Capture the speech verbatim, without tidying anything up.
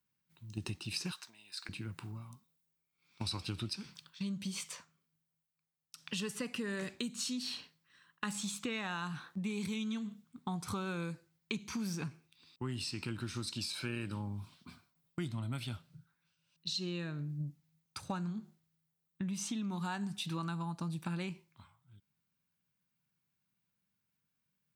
Détective, certes, mais est-ce que tu vas pouvoir t'en sortir toute seule ? J'ai une piste. Je sais que Etty assistait à des réunions entre euh, épouses. Oui, c'est quelque chose qui se fait dans... Oui, dans la mafia. J'ai euh, trois noms. Lucille Moran, tu dois en avoir entendu parler.